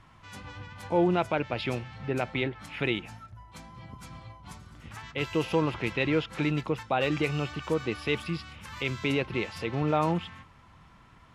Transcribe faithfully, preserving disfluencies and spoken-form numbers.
o una palpación de la piel fría. Estos son los criterios clínicos para el diagnóstico de sepsis en pediatría, según la O M S